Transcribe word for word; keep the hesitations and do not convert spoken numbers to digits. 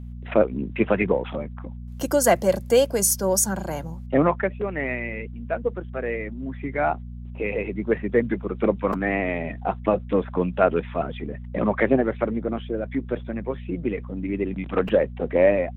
fa- più faticoso, ecco. Che cos'è per te questo Sanremo? È un'occasione intanto per fare musica, che di questi tempi purtroppo non è affatto scontato e facile. È un'occasione per farmi conoscere da più persone possibile e condividere il mio progetto, che è